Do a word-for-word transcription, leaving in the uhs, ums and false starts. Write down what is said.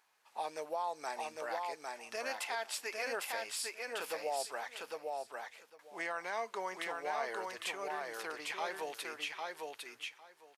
on the wall mounting on the bracket. Wall mounting then bracket. Attach the then interface, attach the interface to the wall bracket. To the wall bracket. We are now going we to wire going the two hundred thirty high voltage high voltage